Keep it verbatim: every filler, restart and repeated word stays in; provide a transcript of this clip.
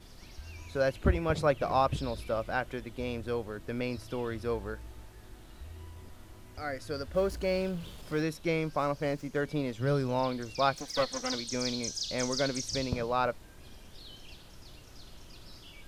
So that's pretty much like the optional stuff after the game's over, the main story's over. Alright, so the post-game for this game, Final Fantasy thirteen, is really long. There's lots of stuff we're going to be doing, and we're going to be spending a lot of